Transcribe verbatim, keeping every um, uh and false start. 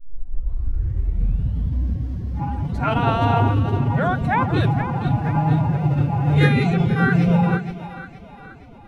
Ta-da! You're a captain! Yay, immersion!